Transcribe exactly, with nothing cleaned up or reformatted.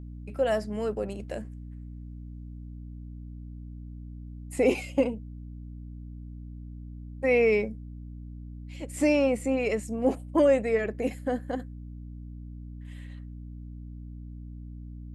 La película es muy bonita. Sí, sí, sí, sí, es muy, muy divertida.